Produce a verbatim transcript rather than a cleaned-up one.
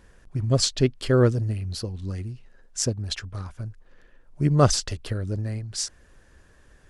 "We must take care of the names, old lady," said Mister Boffin. "We must take care of the names."